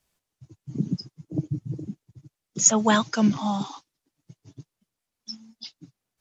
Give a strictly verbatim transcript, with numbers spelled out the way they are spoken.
So welcome all.